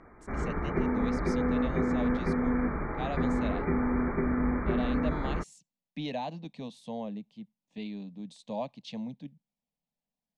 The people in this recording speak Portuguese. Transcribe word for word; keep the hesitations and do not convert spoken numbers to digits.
Em setenta e dois, o Santana ia lançar o disco Caravanserai. Era ainda mais pirado do que o som ali que veio do Woodstock, tinha muito